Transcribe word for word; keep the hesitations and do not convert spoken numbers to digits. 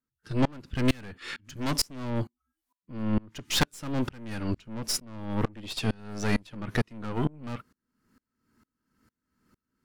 ten moment premiery, czy mocno, czy przed samą premierą, czy mocno robiliście zajęcia marketingowe?